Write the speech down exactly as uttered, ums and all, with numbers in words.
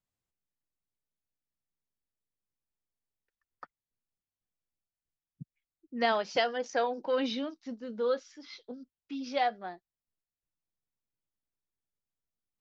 Não, chama-se a um conjunto de doces um pijama.